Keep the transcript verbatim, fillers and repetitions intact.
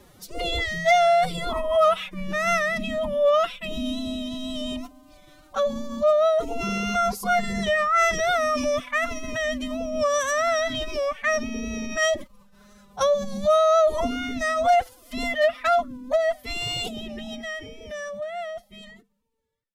بسم الله الرحمن الرحيم اللهم صل على محمد وآل محمد اللهم وفر حظ فيه من النوافل